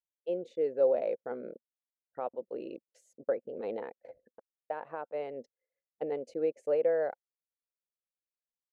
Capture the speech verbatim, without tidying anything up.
inches away from probably breaking my neck. That happened, and then two weeks later,